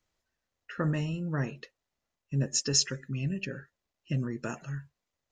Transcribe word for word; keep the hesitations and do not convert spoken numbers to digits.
Tremaine Wright and its district manager, Henry Butler.